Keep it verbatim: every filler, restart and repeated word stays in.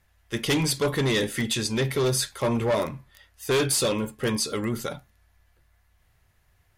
"The King's Buccaneer" features Nicholas Condwan, third son of Prince Arutha.